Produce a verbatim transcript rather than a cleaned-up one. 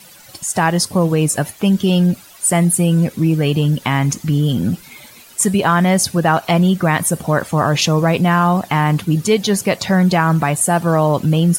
status quo ways of thinking, sensing, relating, and being. To be honest, without any grant support for our show right now, and we did just get turned down by several main